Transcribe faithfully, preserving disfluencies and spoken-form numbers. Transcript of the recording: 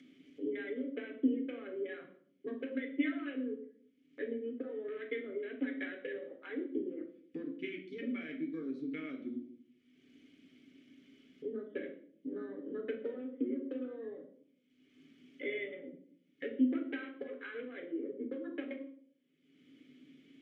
Y ahí está así todavía. Nos prometió el, el ministro Borba que nos iba a sacar, pero ahí sigue. ¿Por qué? ¿Quién va a pico de su caballo? No sé, no, no te puedo decir, pero eh, el tipo está por algo ahí. El tipo no está por